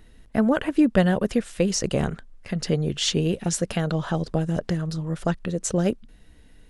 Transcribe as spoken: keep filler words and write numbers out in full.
"And what have you been at with your face again?" continued she, as the candle held by that damsel reflected its light.